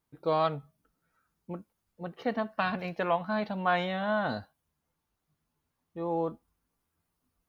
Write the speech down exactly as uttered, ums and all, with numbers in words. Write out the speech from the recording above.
หยุดก่อนมันมันแค่น้ำตาลเองจะร้องไห้ทำไมอ่ะหยุด